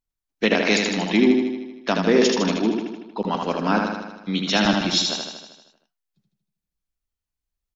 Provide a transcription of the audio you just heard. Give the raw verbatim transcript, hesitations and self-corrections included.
Per aquest motiu, també és conegut com a format mitjana pista.